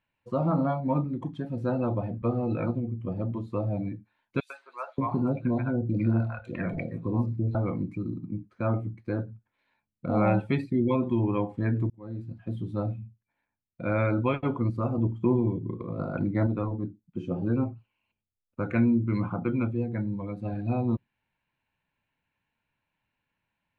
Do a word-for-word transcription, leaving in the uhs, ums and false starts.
الصراحة أنا المواد اللي كنت شايفها سهلة وباحبها الanatomy كنت باحبه الصراحة يعني قسمة الماس مع حاجة بتعملها في يعني دراسة كل حاجة مثل بتتعمل في الكتاب. آآ آه. الPhysics برضه لو فهمته كويس هتحسه سهل. آآ الBio كان الصراحة دكتور يعني جامد أوي بت بيشرح لنا، فكان ب محببنا فيها كان مسهّلها لنا